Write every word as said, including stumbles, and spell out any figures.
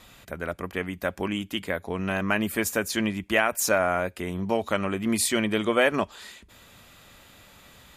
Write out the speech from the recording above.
della propria vita politica, con manifestazioni di piazza che invocano le dimissioni del governo.